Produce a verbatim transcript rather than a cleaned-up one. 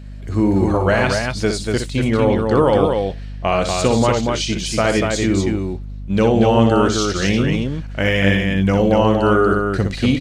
who harassed this fifteen-year-old girl uh, so much that she decided to no longer stream and no longer compete